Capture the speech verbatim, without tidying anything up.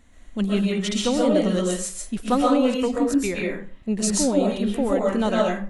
When he had reached his own end of the lists, he flung away his broken spear, and Gascoyne came forward with another.